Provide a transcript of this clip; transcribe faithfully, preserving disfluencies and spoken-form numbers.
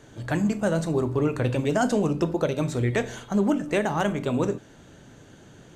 கண்டிப்பாக ஏதாச்சும் ஒரு பொருள் கிடைக்கும், ஏதாச்சும் ஒரு துப்பு கிடைக்கும்னு சொல்லிட்டு அந்த ஊரில் தேட ஆரம்பிக்கும் போது